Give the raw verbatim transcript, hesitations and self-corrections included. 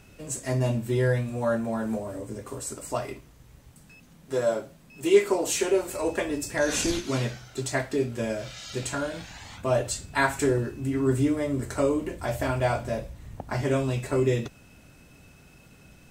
and then veering more and more and more over the course of the flight. The vehicle should have opened its parachute when it detected the, the turn, but after reviewing the code, I found out that I had only coded